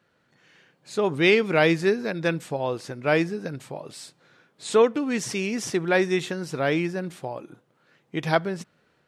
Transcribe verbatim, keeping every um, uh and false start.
So wave rises and then falls and rises and falls. So too we see civilizations rise and fall. It happens